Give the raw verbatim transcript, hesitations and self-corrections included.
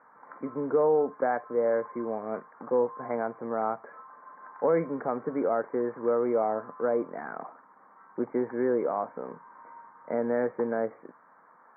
You can go back there if you want, go hang on some rocks, or you can come to the arches where we are right now, which is really awesome. And there's a nice